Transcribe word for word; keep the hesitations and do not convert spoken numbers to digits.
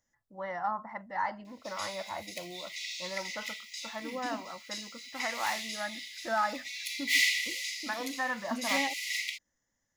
واه بحب عادي، ممكن اعيط عادي لو يعني لو مسلسل قصته حلوه او فيلم قصته حلوه عادي ما عنديش مشكله اعيط مع ان فعلا بيأثر على